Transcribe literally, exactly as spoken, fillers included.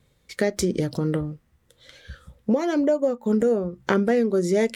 kati ya kondoo. Mwana mdogo wa kondoo ambaye ngozi yake